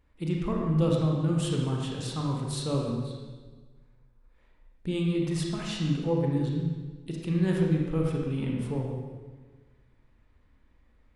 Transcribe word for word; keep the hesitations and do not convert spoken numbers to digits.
A department does not know so much as some of its servants. Being a dispassionate organism, it can never be perfectly informed.